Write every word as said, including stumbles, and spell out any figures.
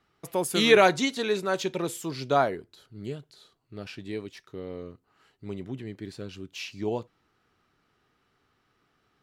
остался... И родители, значит, рассуждают. Нет, наша девочка, мы не будем ей пересаживать чьё-то.